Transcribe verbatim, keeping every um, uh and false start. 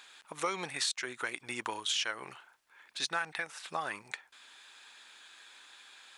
Of Roman history great Nebor's shown, 'tis nine-tenths flying.